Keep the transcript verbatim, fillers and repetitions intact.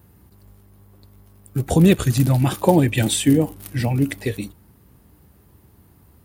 Le premier président marquant est bien sûr Jean-Luc Théry.